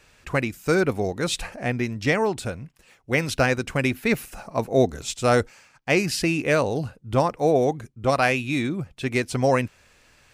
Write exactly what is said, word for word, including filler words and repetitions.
twenty-third of August, and in Geraldton, Wednesday the twenty-fifth of August. So a c l dot org dot a u to get some more information.